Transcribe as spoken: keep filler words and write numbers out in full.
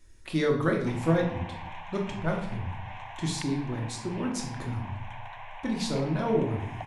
Keo, greatly frightened, looked about him to see whence the words had come, but he saw no one.